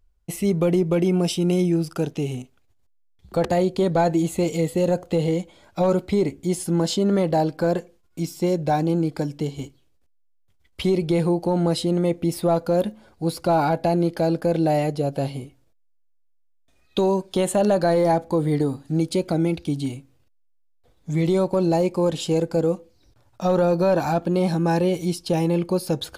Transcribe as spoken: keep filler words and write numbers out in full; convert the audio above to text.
ऐसी बड़ी बड़ी मशीनें यूज़ करते हैं। कटाई के बाद इसे ऐसे रखते हैं और फिर इस मशीन में डालकर इससे दाने निकलते हैं। फिर गेहूं को मशीन में पिसवा कर उसका आटा निकाल कर लाया जाता है। तो कैसा लगा ये आपको वीडियो, नीचे कमेंट कीजिए। वीडियो को लाइक और शेयर करो और अगर आपने हमारे इस चैनल को सब्सक्राइब